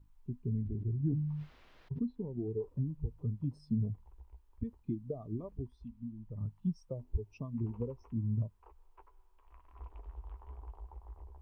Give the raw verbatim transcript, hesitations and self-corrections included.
tutto nei pay per view. Questo lavoro è importantissimo perché dà la possibilità a chi sta approcciando il wrestling